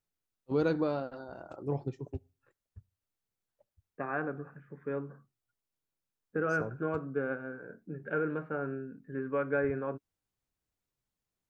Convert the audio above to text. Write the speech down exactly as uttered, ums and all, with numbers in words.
طب ايه رايك بقى نروح نشوفه؟ تعالى نروح نشوف يلا. ايه رأيك خلصان. نقعد آه، نتقابل مثلا الأسبوع الجاي نقعد